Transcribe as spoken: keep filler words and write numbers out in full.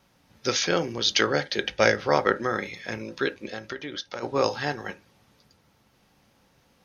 The film was directed by Robert Murray and written and produced by Will Hanrahan.